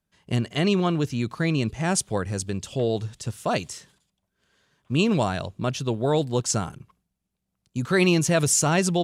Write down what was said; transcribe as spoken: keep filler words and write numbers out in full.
and anyone with a Ukrainian passport has been told to fight. Meanwhile, much of the world looks on. Ukrainians have a sizable